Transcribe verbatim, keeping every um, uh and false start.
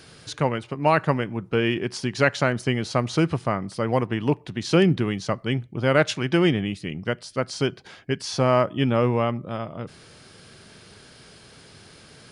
comments, but my comment would be it's the exact same thing as some super funds. They want to be looked to be seen doing something without actually doing anything. That's that's it. It's uh, you know. Um, uh,